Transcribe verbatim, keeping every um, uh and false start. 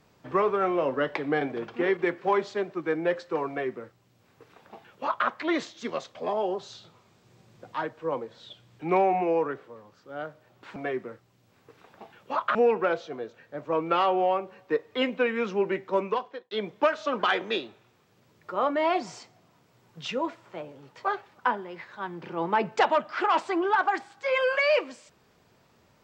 Brother-in-law recommended. Gave the poison to the next-door neighbor. Well, at least she was close. I promise. No more referrals, huh? Neighbor. Well, full resumes. And from now on, the interviews will be conducted in person by me. Gomez, you failed. What? Alejandro, my double-crossing lover, still lives.